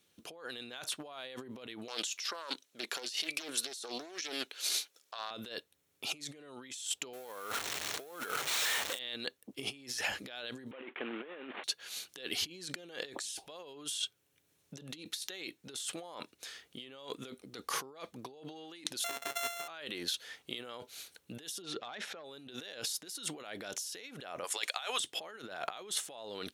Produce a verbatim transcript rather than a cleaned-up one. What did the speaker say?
important, and that's why everybody wants Trump, because he gives this illusion uh, that he's going to restore order, and he's got everybody convinced that he's going to expose the deep state, the swamp, you know, the the corrupt global elite, the secret societies, you know. This is, I fell into this. This is what I got saved out of. Like, I was part of that. I was following